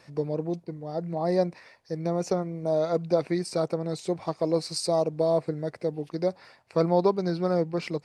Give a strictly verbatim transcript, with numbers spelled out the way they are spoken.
بيبقى مربوط بميعاد معين، ان مثلا ابدا فيه الساعه تمانية الصبح، اخلص الساعه اربعة في المكتب وكده. فالموضوع بالنسبه لي مبيبقاش لطيف.